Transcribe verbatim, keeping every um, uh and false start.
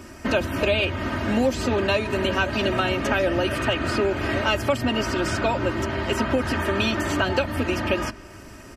Under threat, more so now than they have been in my entire lifetime. So, as First Minister of Scotland, it's important for me to stand up for these principles.